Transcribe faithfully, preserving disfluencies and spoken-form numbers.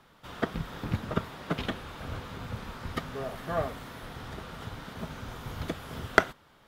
Bruh, bruh.